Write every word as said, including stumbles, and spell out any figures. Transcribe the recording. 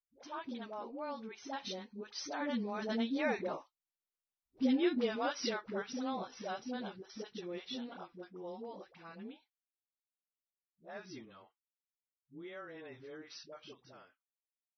talking about world recession, which started more than a year ago. Can you give us your personal assessment of the situation of the global economy? As you know, we are in a very special time.